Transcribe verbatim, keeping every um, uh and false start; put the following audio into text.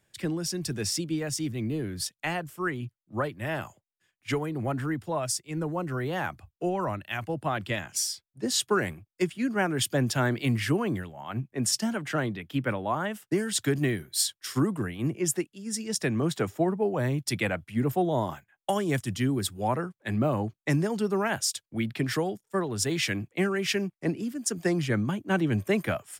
can listen to the C B S Evening News ad-free right now. Join Wondery Plus in the Wondery app or on Apple Podcasts. This spring, if you'd rather spend time enjoying your lawn instead of trying to keep it alive, there's good news. TruGreen is the easiest and most affordable way to get a beautiful lawn. All you have to do is water and mow, and they'll do the rest. Weed control, fertilization, aeration, and even some things you might not even think of.